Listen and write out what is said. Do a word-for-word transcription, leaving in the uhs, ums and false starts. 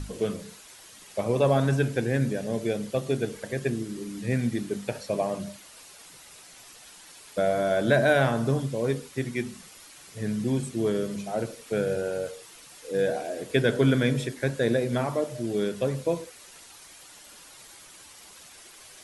ربنا. فهو طبعا نزل في الهند، يعني هو بينتقد الحاجات ال- الهندي اللي بتحصل عنده. فلقى عندهم طوائف كتير جدا، هندوس ومش عارف آه، آه، كده كل ما يمشي في حتة يلاقي معبد وطائفة.